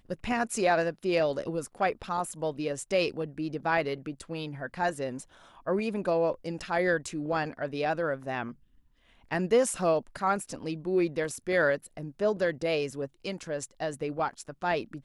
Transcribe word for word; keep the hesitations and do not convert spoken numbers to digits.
With Patsy out of the field, it was quite possible the estate would be divided between her cousins, or even go entire to one or the other of them. And this hope constantly buoyed their spirits and filled their days with interest as they watched the fight